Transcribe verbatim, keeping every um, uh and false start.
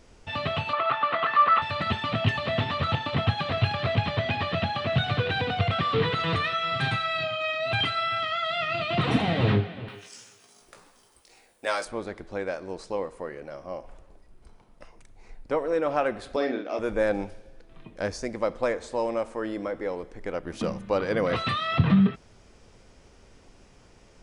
Now I suppose I could play that a little slower for you now, huh? Don't really know how to explain it other than I think if I play it slow enough for you, you might be able to pick it up yourself. But anyway.